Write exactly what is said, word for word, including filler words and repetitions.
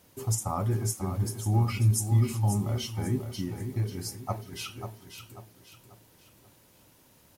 Die Fassade ist in historischen Stilformen erstellt, die Ecke ist abgeschrägt.